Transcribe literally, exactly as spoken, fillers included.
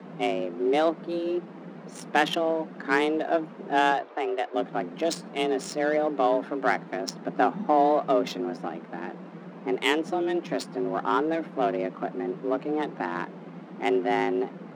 a milky, special kind of uh, thing that looked like just in a cereal bowl for breakfast, but the whole ocean was like that. And Anselm and Tristan were on their floaty equipment looking at that, and then